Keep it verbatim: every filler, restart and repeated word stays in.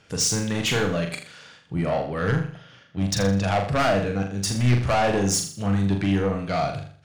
the sin nature like we all were, we tend to have pride. And, and to me, pride is wanting to be your own God.